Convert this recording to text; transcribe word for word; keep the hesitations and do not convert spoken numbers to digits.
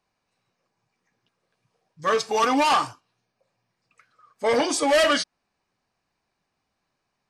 Verse forty-one. For whosoever